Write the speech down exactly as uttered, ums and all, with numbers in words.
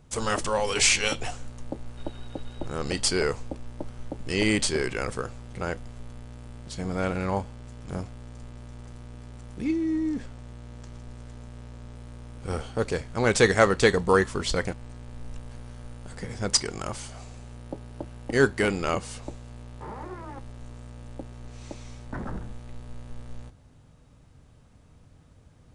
From after all this shit. Uh, me too. Me too, Jennifer. Can I say with that at all? No? Woo. Uh, okay, I'm gonna take a, have her take a break for a second. Okay, that's good enough. You're good enough.